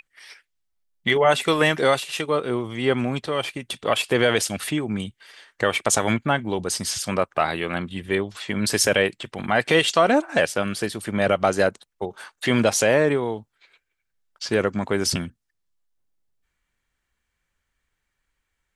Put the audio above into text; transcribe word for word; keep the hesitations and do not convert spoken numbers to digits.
Eu acho que eu lembro, eu acho que chegou, eu via muito, eu acho que, tipo, eu acho que teve a versão filme, que eu acho que passava muito na Globo, assim, sessão da tarde. Eu lembro de ver o filme, não sei se era, tipo, mas que a história era essa. Eu não sei se o filme era baseado, tipo, filme da série ou se era alguma coisa assim.